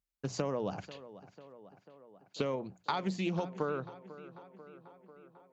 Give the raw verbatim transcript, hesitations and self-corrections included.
Minnesota left. So obviously you hope for